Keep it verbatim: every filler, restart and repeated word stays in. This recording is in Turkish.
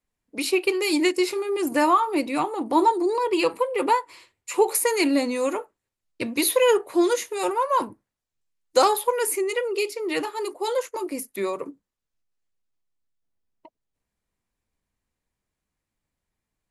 Bir şekilde iletişimimiz devam ediyor ama bana bunları yapınca ben çok sinirleniyorum. Ya bir süre konuşmuyorum ama daha sonra sinirim geçince de hani konuşmak istiyorum.